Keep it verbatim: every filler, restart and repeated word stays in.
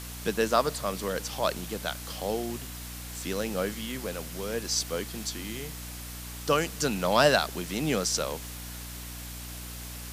But there's other times where it's hot and you get that cold feeling over you when a word is spoken to you. Don't deny that within yourself.